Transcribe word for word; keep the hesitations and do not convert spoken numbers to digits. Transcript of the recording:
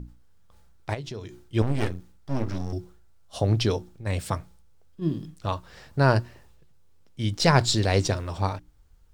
白酒永远不如红酒耐放。嗯，好，那以价值来讲的话，